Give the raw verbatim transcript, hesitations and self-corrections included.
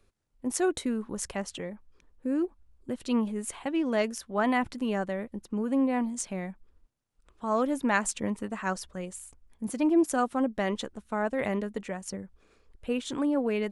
And so too was Kester, who, lifting his heavy legs one after the other and smoothing down his hair, followed his master into the house place, and sitting himself on a bench at the farther end of the dresser, patiently awaited